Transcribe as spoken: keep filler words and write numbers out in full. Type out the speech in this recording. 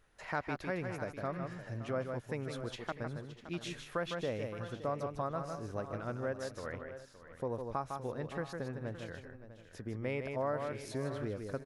Happy tidings that come, and joyful things which happen, each fresh day as it dawns upon us is like an unread story, full of possible interest and adventure, to be made ours as soon as we have cut